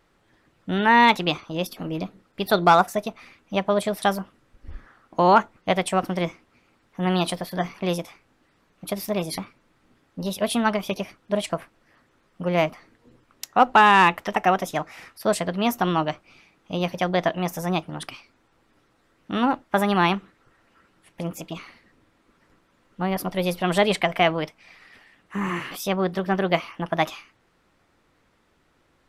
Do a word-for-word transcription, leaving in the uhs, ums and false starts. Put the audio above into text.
На тебе, есть, убили. пятьсот баллов, кстати, я получил сразу. О, этот чувак, смотри, на меня что-то сюда лезет. Что ты сюда лезешь, а? Здесь очень много всяких дурачков гуляет. Опа, кто-то кого-то съел. Слушай, тут места много. И я хотел бы это место занять немножко. Ну, позанимаем. В принципе. Ну, я смотрю, здесь прям жаришка такая будет. Все будут друг на друга нападать.